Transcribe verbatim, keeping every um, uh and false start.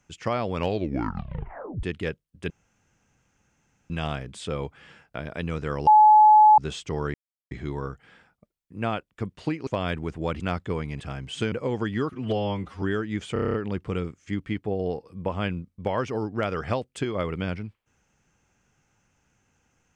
His trial went all the way, did get denied. So I, I know there are a lot of this story who are not completely fine with what he's not going anytime soon. Over your long career, you've certainly put a few people behind bars, or rather helped to, I would imagine.